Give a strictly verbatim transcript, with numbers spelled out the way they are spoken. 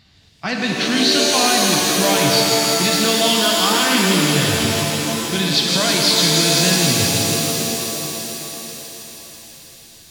I have been crucified with Christ. It is no longer I who live, but it is Christ who lives in me.